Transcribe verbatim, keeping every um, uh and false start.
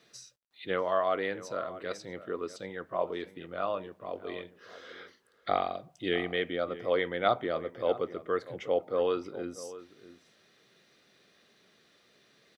you know, our audience, uh, I'm guessing if you're listening, you're probably a female, and you're probably, uh, you know, you may be on the pill, you may not be on the pill, but the birth control pill is, is